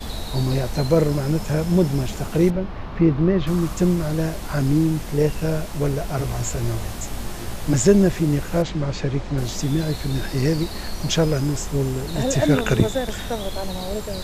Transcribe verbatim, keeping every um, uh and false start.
هم يعتبر معناتها مدمج تقريبا، في إدماجهم يتم على عامين ثلاثة ولا أربع سنوات. ما زلنا في نقاش مع شريكنا الاجتماعي في الناحية هذه، وإن شاء الله نوصلوا لاتفاق قريب.